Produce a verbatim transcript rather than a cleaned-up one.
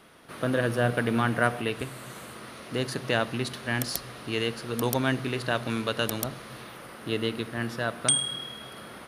पंद्रह हज़ार का डिमांड ड्राफ्ट लेके। देख सकते हैं आप लिस्ट फ्रेंड्स, ये देख सकते डॉक्यूमेंट की लिस्ट आपको मैं बता दूंगा। ये देखिए फ्रेंड्स है आपका